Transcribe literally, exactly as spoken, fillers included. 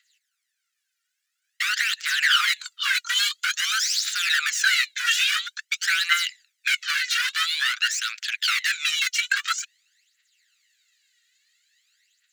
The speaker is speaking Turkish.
Evet, yani Hayko'nun adını söylemesi, gözü yanık bir tane metalci adam var desem Türkiye'de, milletin kafası